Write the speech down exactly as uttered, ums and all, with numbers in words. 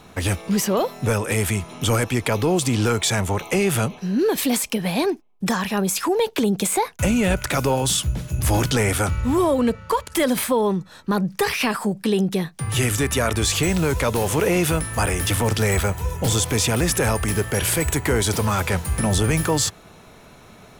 Hoezo? Wel, Evi, zo heb je cadeaus die leuk zijn voor even. Mm, een flesje wijn. Daar gaan we eens goed mee klinken, hè? En je hebt cadeaus voor het leven. Wow, een koptelefoon. Maar dat gaat goed klinken. Geef dit jaar dus geen leuk cadeau voor even, maar eentje voor het leven. Onze specialisten helpen je de perfecte keuze te maken. In onze winkels